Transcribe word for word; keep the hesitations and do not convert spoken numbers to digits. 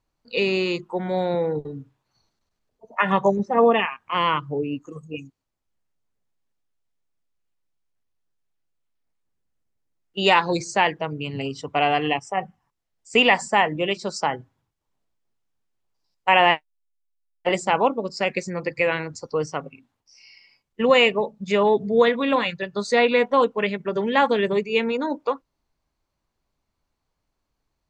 eh, como, ajá, con un sabor a, a ajo y crujiente. Y ajo y sal también le echo para darle la sal. Sí, la sal, yo le echo sal para darle sabor, porque tú sabes que si no te quedan todo desabrido. Luego yo vuelvo y lo entro, entonces ahí le doy, por ejemplo, de un lado le doy diez minutos